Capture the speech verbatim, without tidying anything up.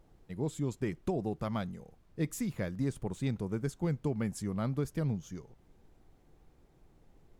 Negocios de todo tamaño. Exija el diez por ciento de descuento mencionando este anuncio.